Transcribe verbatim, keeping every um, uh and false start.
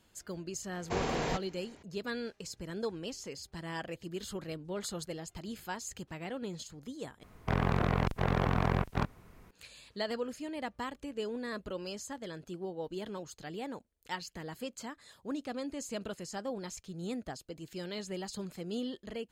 Con Visas Working Holiday llevan esperando meses para recibir sus reembolsos de las tarifas que pagaron en su día. La devolución era parte de una promesa del antiguo gobierno australiano. Hasta la fecha, únicamente se han procesado unas quinientas peticiones de las once mil